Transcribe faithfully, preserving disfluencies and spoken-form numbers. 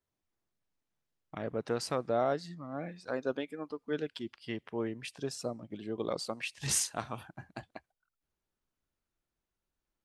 Aí bateu a saudade, mas ainda bem que eu não tô com ele aqui, porque, pô, ia me estressar, mano. Aquele jogo lá só me estressava.